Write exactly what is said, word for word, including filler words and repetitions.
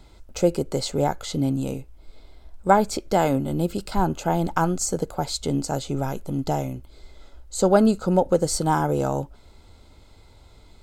triggered this reaction in you. Write it down, and if you can, try and answer the questions as you write them down. So when you come up with a scenario,